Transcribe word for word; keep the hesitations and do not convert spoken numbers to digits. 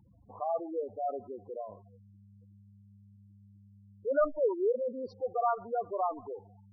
बुखारी इशारे के कुरान इल्म को ये ने भी इसको करार दिया कुरान को